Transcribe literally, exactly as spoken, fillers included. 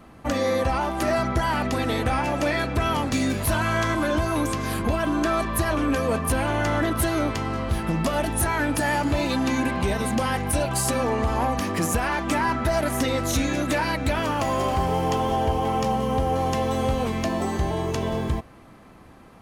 It all felt right when it all went wrong. You turned me loose, wasn't no telling who I turned into. But it turns out me and you together's why it took so long. Cause I got better since you got gone.